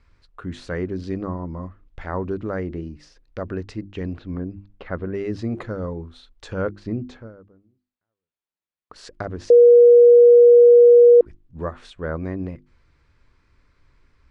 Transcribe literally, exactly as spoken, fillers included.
crusaders in armour, powdered ladies, doubleted gentlemen, cavaliers in curls, Turks in turbans, Abyssinians with ruffs round their necks.